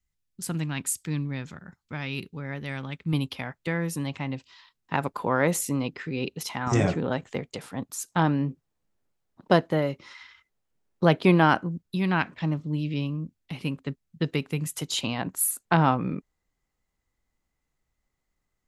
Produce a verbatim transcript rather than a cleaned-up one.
something like Spoon River, right? Where they're like mini characters and they kind of have a chorus and they create the town yeah. through like their difference. Um, but the, like, you're not, you're not kind of leaving, I think, the, the big things to chance. Um,